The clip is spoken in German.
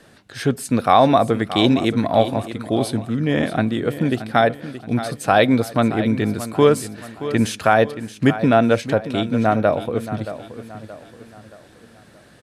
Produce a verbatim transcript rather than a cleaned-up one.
geschützten Raum, aber wir gehen eben auch auf die große Bühne, an die Öffentlichkeit, um zu zeigen, dass man eben den Diskurs, den Streit miteinander statt gegeneinander auch öffentlich